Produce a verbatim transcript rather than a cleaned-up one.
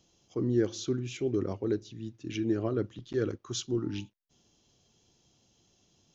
Première solution de la relativité générale appliquée à la cosmologie.